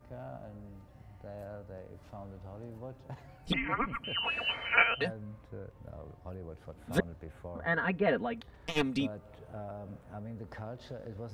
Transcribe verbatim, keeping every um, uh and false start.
And there they founded Hollywood. and uh, no, Hollywood was founded before. And I get it, like A M D. But um, I mean, the culture, it was